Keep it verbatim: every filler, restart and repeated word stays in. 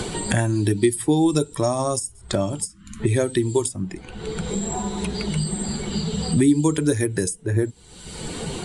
And before the class starts, we have to import something. We imported the headers. The head